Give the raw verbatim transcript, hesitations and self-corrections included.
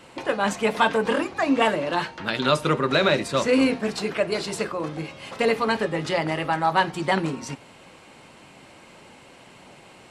Maschi ha fatto dritta in galera. Ma il nostro problema è risolto. Sì, per circa dieci secondi. Telefonate del genere vanno avanti da mesi.